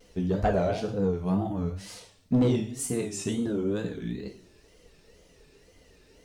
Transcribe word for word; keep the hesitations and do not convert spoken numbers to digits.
Il n'y a pas d'âge, euh, vraiment. Euh, mais c'est, c'est une... Euh,